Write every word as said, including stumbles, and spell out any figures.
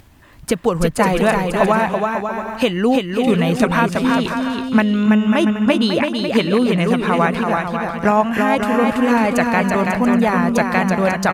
เจ็บปวดหัวใจด้วยเพราะว่าเห็นลูกอยู่ในสภาพที่มันมันไม่ไม่ดีเห็นลูกอยู่ในสภาวะที่ร้องไห้ทุรนทุรายจากการโดนพ่นยาจากการโดนเจาะ